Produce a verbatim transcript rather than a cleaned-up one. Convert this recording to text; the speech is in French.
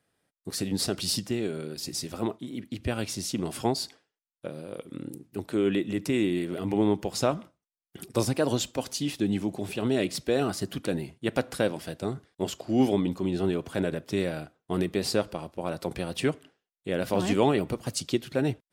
Donc c'est d'une simplicité, euh, c'est, c'est vraiment hy- hyper accessible en France. Euh, donc euh, l'été est un bon moment pour ça. Dans un cadre sportif de niveau confirmé à expert, c'est toute l'année. Il n'y a pas de trêve en fait. Hein. On se couvre, on met une combinaison néoprène adaptée à, en épaisseur par rapport à la température et à la force ouais. du vent et on peut pratiquer toute l'année.